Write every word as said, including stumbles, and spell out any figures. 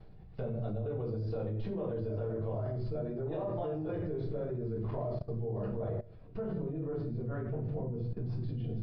Then another was a study, two others as I recall. Flying study. The yeah, Rothman study is across the board. Right. First of all, universities are very conformist institutions.